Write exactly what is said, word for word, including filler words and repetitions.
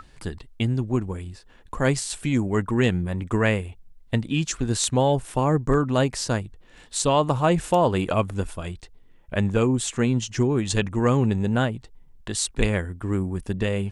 In the woodways, Christ's few were grim and grey, and each with a small, far bird-like sight saw the high folly of the fight. And though strange joys had grown in the night, despair grew with the day.